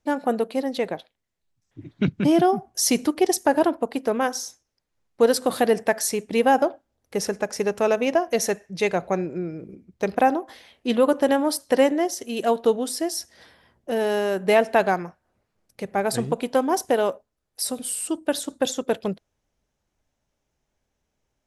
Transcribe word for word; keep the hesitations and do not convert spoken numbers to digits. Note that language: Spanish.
Ya, cuando quieran llegar. Pero si tú quieres pagar un poquito más, puedes coger el taxi privado, que es el taxi de toda la vida, ese llega cuan- temprano, y luego tenemos trenes y autobuses eh, de alta gama, que pagas un Ok. poquito más, pero son súper, súper, súper puntuales.